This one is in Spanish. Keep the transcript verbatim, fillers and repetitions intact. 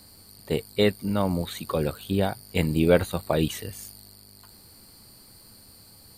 de etnomusicología en diversos países.